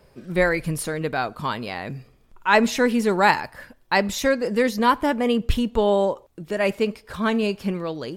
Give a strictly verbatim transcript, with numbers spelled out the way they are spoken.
very concerned about Kanye. I'm sure he's a wreck. I'm sure that there's not that many people that I think Kanye can relate